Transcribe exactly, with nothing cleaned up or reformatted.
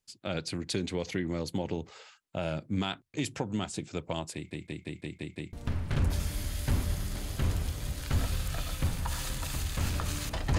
uh, to return to our three Wales model uh, map is problematic for the party.